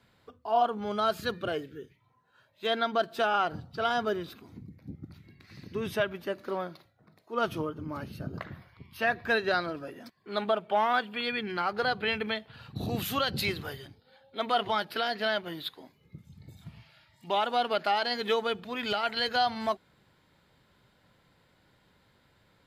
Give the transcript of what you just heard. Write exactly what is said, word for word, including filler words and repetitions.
और मुनासिब प्राइस पे। चेयर नंबर चार चलाएं भाई, इसको दूसरी साइड भी चेक करवाएं, खुला छोड़ दे माशाल्लाह, चेक करे जानवर भाईजान। नंबर पाँच पे ये भी नागरा प्रिंट में खूबसूरत चीज़ भाईजान। नंबर पाँच चलाएं चलाएं भाई, इसको बार बार बता रहे हैं कि जो भाई पूरी लाट लेगा